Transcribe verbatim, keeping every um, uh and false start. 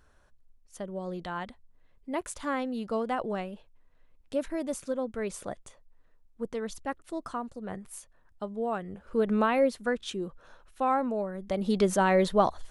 said Wali Dad. "Next time you go that way, give her this little bracelet, with the respectful compliments of one who admires virtue far more than he desires wealth."